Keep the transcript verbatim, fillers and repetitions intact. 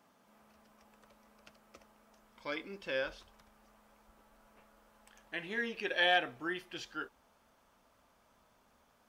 Clayton Test. And here you could add a brief description.